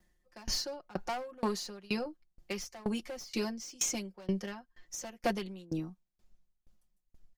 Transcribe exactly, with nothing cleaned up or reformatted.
Caso a Paulo Osorio, esta ubicación sí se encuentra cerca del Miño.